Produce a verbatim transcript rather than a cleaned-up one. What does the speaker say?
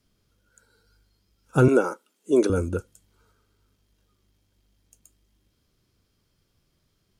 Anna, England.